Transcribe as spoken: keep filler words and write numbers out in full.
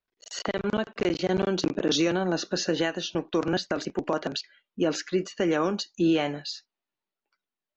Sembla que ja no ens impressionen les passejades nocturnes dels hipopòtams i els crits de lleons i hienes.